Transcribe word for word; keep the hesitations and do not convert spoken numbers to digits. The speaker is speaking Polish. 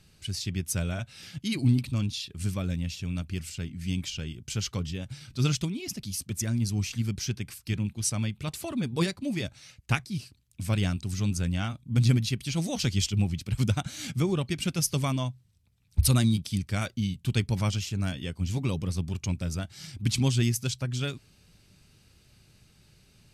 przez siebie cele i uniknąć wywalenia się na pierwszej, większej przeszkodzie. To zresztą nie jest taki specjalnie złośliwy przytyk w kierunku samej Platformy, bo jak mówię, takich wariantów rządzenia, będziemy dzisiaj przecież o Włoszech jeszcze mówić, prawda? W Europie przetestowano co najmniej kilka i tutaj poważę się na jakąś w ogóle obrazoburczą tezę. Być może jest też tak, że